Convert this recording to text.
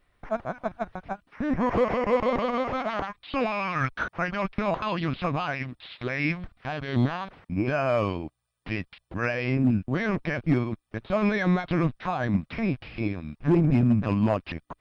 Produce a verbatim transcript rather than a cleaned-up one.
Sark, I don't know how you survived, slave. Had enough? No. Bitch brain. We'll get you. It's only a matter of time. Take him. Bring in the logic.